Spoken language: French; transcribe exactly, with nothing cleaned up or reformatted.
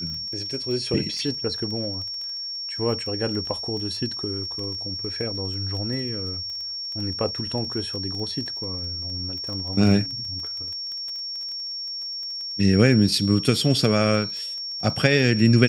Mais c'est peut-être aussi sur les Et sites, parce que bon, tu vois, tu regardes le parcours de sites que, que- qu'on peut faire dans une journée, euh, on n'est pas tout le temps que sur des gros sites, quoi. On alterne vraiment les ouais. deux. Donc, euh, Mais ouais, mais c'est- de toute façon, ça va. Après, les nouvelles